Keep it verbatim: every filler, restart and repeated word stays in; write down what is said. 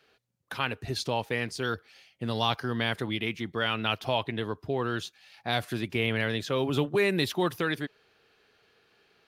kind of pissed off answer in the locker room after. We had A J Brown not talking to reporters after the game and everything. So it was a win. They scored thirty-three.